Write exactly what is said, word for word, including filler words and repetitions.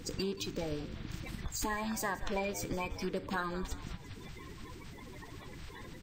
each day. Signs are placed next to the pump.